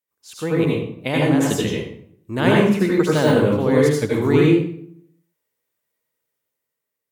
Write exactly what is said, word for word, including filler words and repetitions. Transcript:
screening, and messaging. ninety-three percent of employers agree